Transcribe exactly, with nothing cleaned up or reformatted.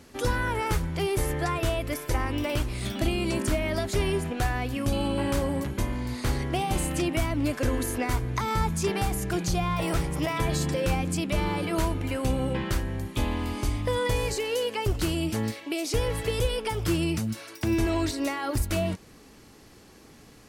Клара из планеты странной прилетела в жизнь мою. Без тебя мне грустно, а тебе скучаю. Знаешь, что я тебя люблю. Лыжи и коньки, бежим в перегонки. Нужно успеть.